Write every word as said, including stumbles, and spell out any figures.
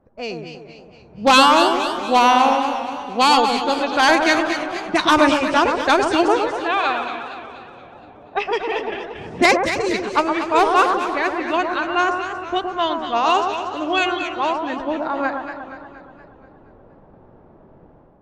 Ey. Wow, wow, wow. Die kommen mit Frage. Ja, aber hey, darf, darf ich sowas? Klar. Sexy, aber wir brauchen machen es erst, wir sollen Anlass, putzen wir uns raus und holen uns draußen den Tod, aber